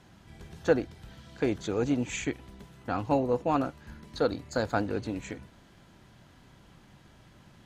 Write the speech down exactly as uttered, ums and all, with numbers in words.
这里可以折进去，然后的话呢，这里再翻折进去。